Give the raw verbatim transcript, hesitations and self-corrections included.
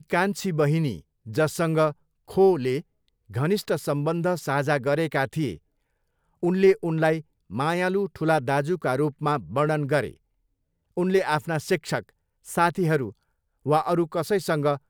कान्छी बहिनी जससँग खोले घनिष्ठ सम्बन्ध साझा गरेका थिए, उनले उनलाई मायालु ठुला दाजुका रूपमा वर्णन गरे, उनले आफ्ना शिक्षक, साथीहरू वा अरू कसैसँग